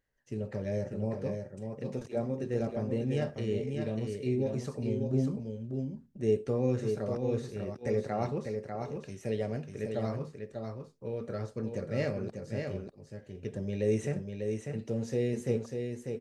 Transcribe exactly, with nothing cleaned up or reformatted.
sino que habla de remoto. De remoto. Entonces, digamos, desde la digamos, pandemia, la pandemia eh, digamos, eh, Ivo hizo como un boom, como un boom de todos esos de trabajos, todos, eh, teletrabajos, teletrabajos, que se le llaman que teletrabajos, teletrabajos, o trabajos por o internet, o, internet, o, o sea, que, que también le dicen, también le dicen. Entonces, entonces se